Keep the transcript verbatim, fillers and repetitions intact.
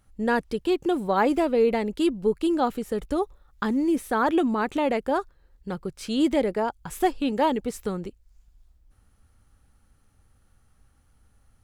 నా టికెట్ను వాయిదా వేయడానికి బుకింగ్ ఆఫీసర్తో అన్నిసార్లు మాట్లాడాక నాకు చీదరగా, అసహ్యంగా అనిపిస్తోంది.